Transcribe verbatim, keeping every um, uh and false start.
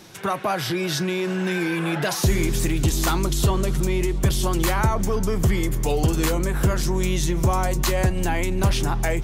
Про пожизненный недосып. Среди самых сонных в мире персон я был бы вип. В полудреме хожу и зеваю денно и ночно, эй.